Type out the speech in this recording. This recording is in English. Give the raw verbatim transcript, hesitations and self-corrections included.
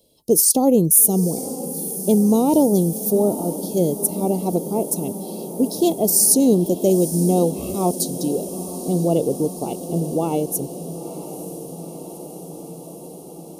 but starting somewhere and modeling for our kids how to have a quiet time. We can't assume that they would know how to do it and what it would look like and why it's important.